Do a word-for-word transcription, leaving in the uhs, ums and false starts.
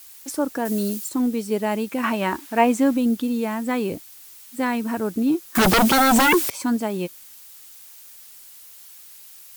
सरकारनि संबिजिरारि गाहाया रायजो बेंगिरिया जायो, जाय भारतनि हादोरगिरिजों थिसनजायो।